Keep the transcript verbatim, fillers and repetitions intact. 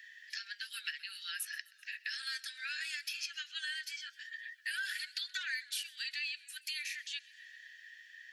他们都会买六合彩，然后呢，他们说哎呀，天线宝宝来了，天线，然后很多大人去围着一部电视剧。